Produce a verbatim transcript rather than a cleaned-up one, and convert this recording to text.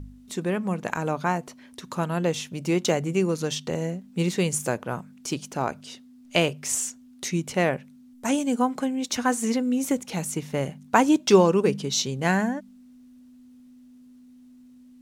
یوتیوبر مورد علاقت تو کانالش ویدیو جدیدی گذاشته، میری تو اینستاگرام، تیک تاک، اکس، توییتر، بعد یه نگاه میکنی میری چقدر زیر میزت کثیفه، بعد یه جارو بکشی. نه